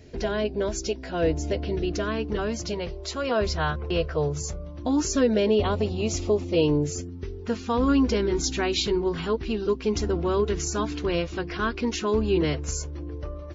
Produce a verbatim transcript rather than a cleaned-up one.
diagnostic codes that can be diagnosed in a Toyota vehicles. Also many other useful things. The following demonstration will help you look into the world of software for car control units.